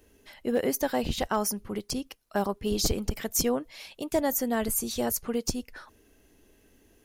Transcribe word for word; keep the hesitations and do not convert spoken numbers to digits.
Über österreichische Außenpolitik, europäische Integration, internationale Sicherheitspolitik